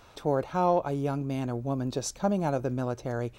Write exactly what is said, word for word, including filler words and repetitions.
toward how a young man or woman just coming out of the military